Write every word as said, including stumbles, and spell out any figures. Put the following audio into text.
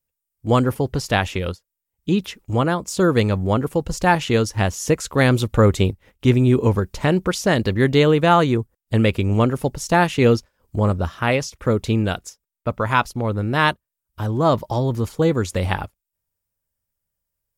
Wonderful Pistachios. Each one ounce serving of Wonderful Pistachios has six grams of protein, giving you over ten percent of your daily value and making Wonderful Pistachios one of the highest protein nuts. But perhaps more than that, I love all of the flavors they have.